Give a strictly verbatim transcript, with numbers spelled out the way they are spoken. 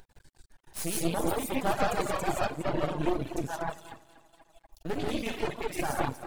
Se não ficar, let me give you a quick example.